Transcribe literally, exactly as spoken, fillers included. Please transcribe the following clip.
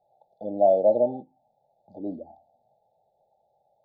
en l'aeròdrom de l'illa.